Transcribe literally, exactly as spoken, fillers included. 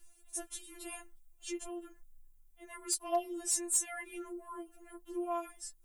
It's up to you, Dan, she told him, and there was all the sincerity in the world in her blue eyes.